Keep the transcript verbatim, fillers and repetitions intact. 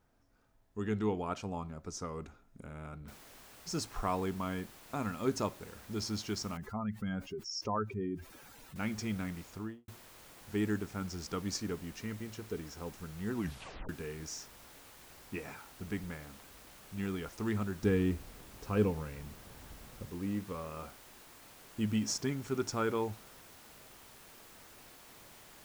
We're going to do a watch-along episode, and this is probably my, I don't know, it's up there. This is just an iconic match. It's Starrcade nineteen ninety-three. Vader defends his W C W championship that he's held for nearly four days. Yeah, the big man. Nearly a three hundred day title reign. I believe uh, he beat Sting for the title.